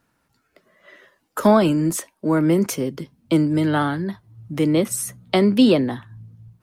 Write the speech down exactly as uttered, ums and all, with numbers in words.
Coins were minted in Milan, Venice and Vienna.